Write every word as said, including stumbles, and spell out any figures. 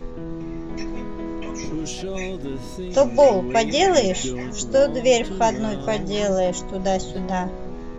Топол поделаешь, что дверь входной поделаешь туда-сюда.